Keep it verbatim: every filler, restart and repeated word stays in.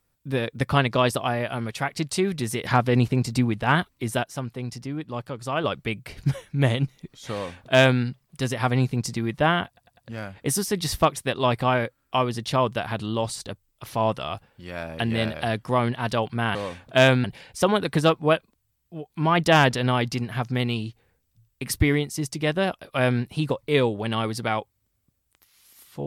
the the kind of guys that I am attracted to? Does it have anything to do with that? Is that something to do with, like, because I like big men. Sure. Um, does it have anything to do with that? Yeah. It's also just fucked that, like, I, I was a child that had lost a, a father. Yeah. And yeah. then a grown adult man. Sure. Um, someone because my dad and I didn't have many experiences together. Um, he got ill when I was about